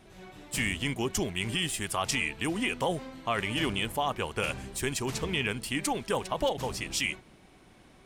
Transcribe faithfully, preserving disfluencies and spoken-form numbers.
据英国著名医学杂志《柳叶刀》二零一六年发表的全球成年人体重调查报告显示，